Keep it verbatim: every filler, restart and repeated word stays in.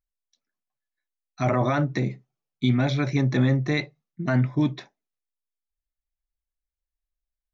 Arrogante y más recientemente Manhunt.